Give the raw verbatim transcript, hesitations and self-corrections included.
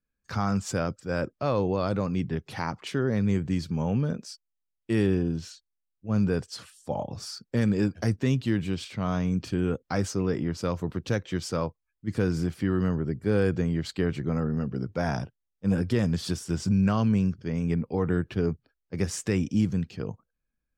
concept that, oh, well, I don't need to capture any of these moments is one that's false. And it, I think you're just trying to isolate yourself or protect yourself, because if you remember the good, then you're scared you're going to remember the bad. And again, it's just this numbing thing in order to, I guess, stay even kill.